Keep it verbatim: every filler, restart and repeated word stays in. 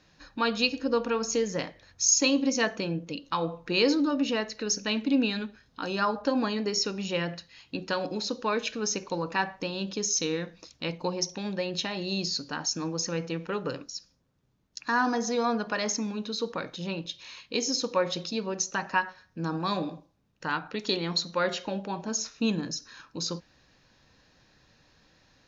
Uma dica que eu dou para vocês é, sempre se atentem ao peso do objeto que você está imprimindo e ao tamanho desse objeto. Então, o suporte que você colocar tem que ser é, correspondente a isso, tá? Senão você vai ter problemas. Ah, mas Yolanda, parece muito suporte. Gente, esse suporte aqui eu vou destacar na mão, tá? Porque ele é um suporte com pontas finas. O suporte